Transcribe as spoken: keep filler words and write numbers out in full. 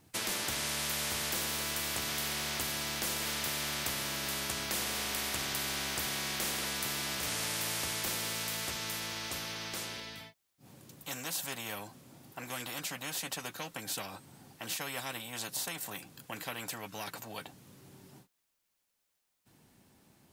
In this video, I'm going to introduce you to the coping saw and show you how to use it safely when cutting through a block of wood.